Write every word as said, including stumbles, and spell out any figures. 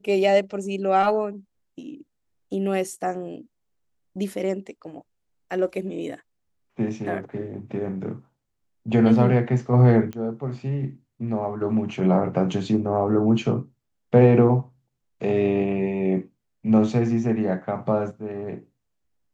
que ya de por sí lo hago y, y no es tan diferente como a lo que es mi vida, Sí, sí, la ok, verdad. entiendo. Yo no Ujú, sabría qué escoger. Yo de por sí no hablo mucho, la verdad, yo sí no hablo mucho, pero eh, no sé si sería capaz de